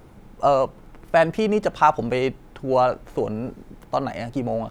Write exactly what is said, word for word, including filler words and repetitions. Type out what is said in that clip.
เออแฟนพี่นี่จะพาผมไปทัวร์สวนตอนไหนอะกี่โมงอะ